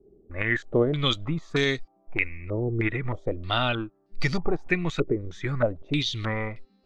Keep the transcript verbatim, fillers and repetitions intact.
Esto Él nos dice que no miremos el mal, que no prestemos atención al chisme,